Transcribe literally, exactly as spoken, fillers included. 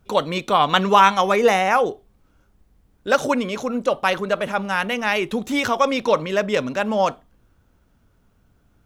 กฎมีก่อนมันวางเอาไว้แล้วแล้วคุณอย่างนี้คุณจบไปคุณจะไปทำงานได้ไงทุกที่เขาก็มีกฎมีระเบียบเหมือนกันหมด